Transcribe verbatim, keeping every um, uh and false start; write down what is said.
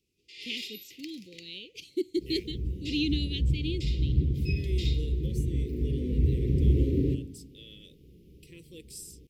Catholic schoolboy. Yeah. What do you know about Saint Anthony? Very, li- mostly little and anecdotal, but uh, Catholics